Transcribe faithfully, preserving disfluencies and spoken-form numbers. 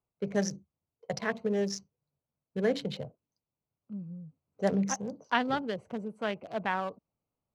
because attachment is relationship. Mhm. Does that make I sense? I love this 'cause it's, like, about